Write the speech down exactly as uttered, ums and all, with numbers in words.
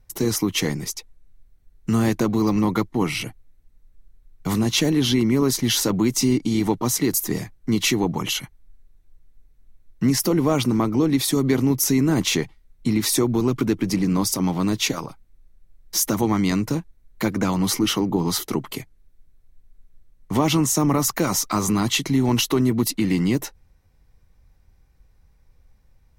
чистая случайность. Но это было много позже. Вначале же имелось лишь событие и его последствия, ничего больше. Не столь важно, могло ли все обернуться иначе, или все было предопределено с самого начала. С того момента, когда он услышал голос в трубке. Важен сам рассказ, а значит ли он что-нибудь или нет?